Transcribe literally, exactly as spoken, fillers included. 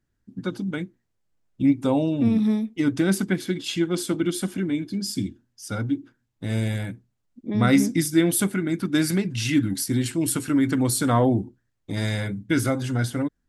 E tá tudo bem. Então, Uhum, eu tenho essa perspectiva sobre o sofrimento em si, sabe? É, mas uhum, isso daí é um sofrimento desmedido, que seria tipo um sofrimento emocional é, pesado demais para mim.